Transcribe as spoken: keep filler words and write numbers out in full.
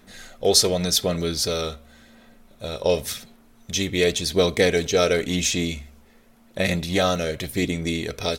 Also on this one was uh, uh, of G B H as well, Gedo, Jado, Ishii, and Yano defeating the Apache